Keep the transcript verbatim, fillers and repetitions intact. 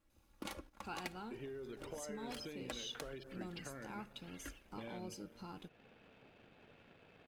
However, small fish, known as darters, are also part of